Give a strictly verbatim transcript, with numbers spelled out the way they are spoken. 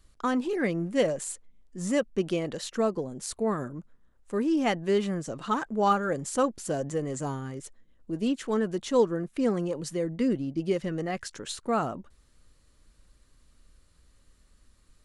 On hearing this, Zip began to struggle and squirm, for he had visions of hot water and soap suds in his eyes, with each one of the children feeling it was their duty to give him an extra scrub.